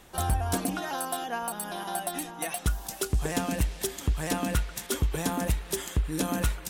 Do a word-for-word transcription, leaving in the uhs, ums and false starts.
Yeah. Oya, oya, oya, oya, oya, oya,